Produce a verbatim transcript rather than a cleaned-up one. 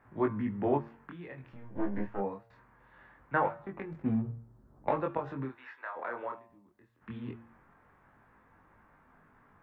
would be both P and Q would be false. Now, as you can see, all the possibilities now I want to do is P